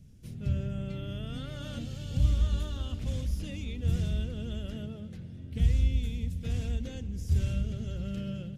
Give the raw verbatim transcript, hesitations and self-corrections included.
وحسينا كيف ننسى